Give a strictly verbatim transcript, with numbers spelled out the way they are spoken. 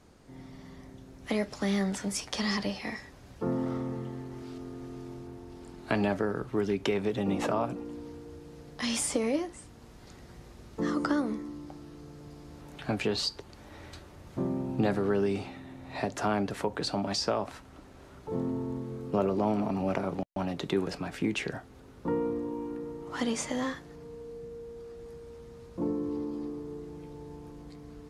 What are your plans once you get out of here? I never really gave it any thought. Are you serious? How come? I've just never really had time to focus on myself, let alone on what I wanted to do with my future. Why do you say that?